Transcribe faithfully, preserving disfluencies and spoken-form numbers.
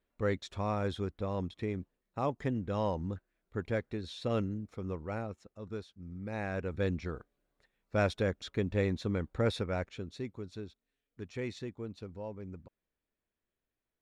breaks ties with Dom's team. How can Dom protect his son from the wrath of this mad Avenger? Fast X contains some impressive action sequences. The chase sequence involving the